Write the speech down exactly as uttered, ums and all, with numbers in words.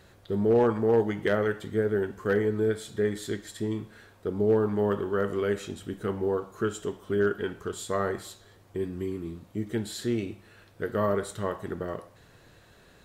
The more and more we gather together and pray in this, day sixteen, the more and more the revelations become more crystal clear and precise in meaning. You can see that God is talking about